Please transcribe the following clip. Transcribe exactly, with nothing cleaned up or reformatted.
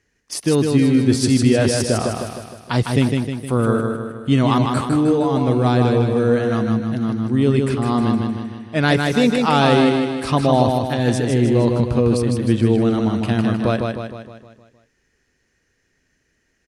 still, still do the C B S stuff. stuff. I, I think, think for, you know, you know I'm, I'm cool on the ride over, and I'm, and I'm really, really calm. And, and I, and I think, think I come off as a well-composed individual when I'm on camera, but... but